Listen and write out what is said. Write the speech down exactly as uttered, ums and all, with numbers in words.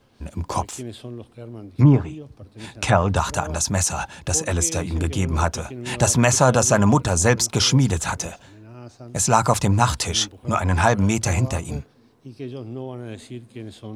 im Kopf. Miri. Cal dachte an das Messer, das Alistair ihm gegeben hatte. Das Messer, das seine Mutter selbst geschmiedet hatte. Es lag auf dem Nachttisch, nur einen halben Meter hinter ihm.